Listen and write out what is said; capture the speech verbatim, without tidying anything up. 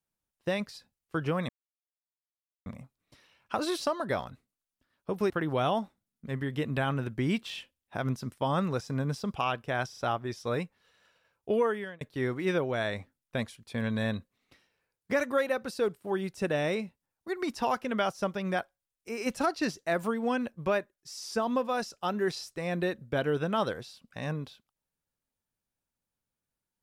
Thanks for joining me. How's your summer going? Hopefully pretty well. Maybe you're getting down to the beach, having some fun, listening to some podcasts, obviously. Or you're in a cube. Either way, thanks for tuning in. We got a great episode for you today. We're going to be talking about something that it touches everyone, but some of us understand it better than others. And